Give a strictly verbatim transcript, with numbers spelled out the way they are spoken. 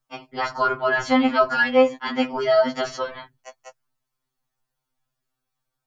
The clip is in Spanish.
Las corporaciones locales han descuidado esta zona.